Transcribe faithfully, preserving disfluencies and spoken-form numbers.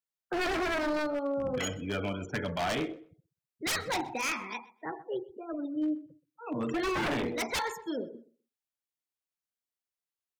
Oh. You guys want to just take a bite? Not like that. Something that we need. Oh, let's, let's have a spoon.